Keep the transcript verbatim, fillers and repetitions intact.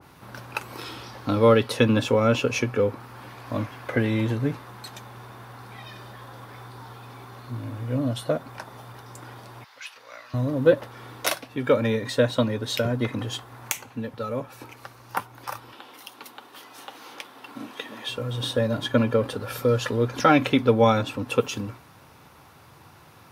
And I've already tinned this wire, so it should go on pretty easily. There we go, that's that. Push the wire in a little bit. If you've got any excess on the other side, you can just nip that off. Okay, so as I say, that's going to go to the first lug. Try and keep the wires from touching